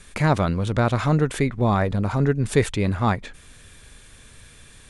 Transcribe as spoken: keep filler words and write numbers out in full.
cavern was about one hundred feet wide and one hundred fifty in height.